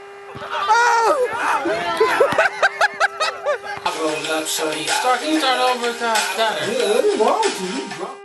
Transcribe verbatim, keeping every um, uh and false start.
I rolled up, shorty. Start, can you start over, Connor? Yeah, what's wrong with you?